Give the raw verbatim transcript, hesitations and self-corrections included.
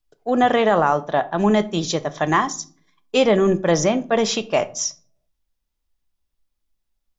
una rere l'altra amb una tija de fenàs, eren un present per a xiquets.